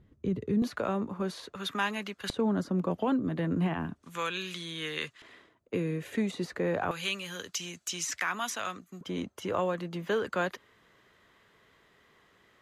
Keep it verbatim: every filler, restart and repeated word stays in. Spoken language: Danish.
et ønske om hos, hos mange af de personer, som går rundt med den her voldelige øh, fysiske afhængighed. De, de skammer sig om den, de, de over det, de ved godt.